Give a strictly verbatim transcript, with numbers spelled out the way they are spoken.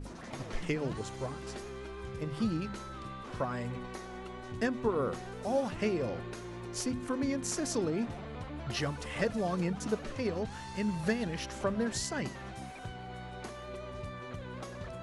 a pail was brought, and he, crying, "Emperor, all hail! Seek for me in Sicily," jumped headlong into the pail and vanished from their sight.